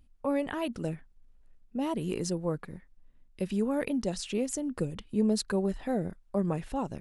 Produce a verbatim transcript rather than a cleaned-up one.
or an idler. Mattie is a worker. If you are industrious and good, you must go with her or my father.